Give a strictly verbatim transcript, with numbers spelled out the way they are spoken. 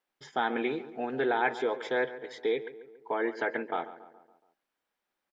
His family owned the large Yorkshire estate called Sutton Park.